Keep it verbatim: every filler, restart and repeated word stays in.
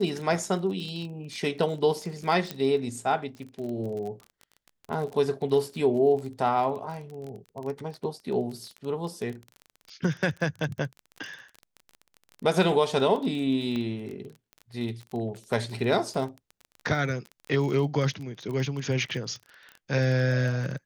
mais sanduíche, ou então doces mais deles, sabe? Tipo, ah, coisa com doce de ovo e tal. Ai, não aguento mais doce de ovo, juro você. Mas você não gosta não de, de tipo, festa de criança? Cara, eu, eu gosto muito. Eu gosto muito de festa de criança. É,